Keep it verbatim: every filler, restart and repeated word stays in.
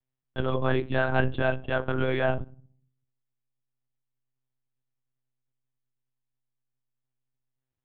Hello भाई, क्या हाल चाल, क्या कर रहे हो यार?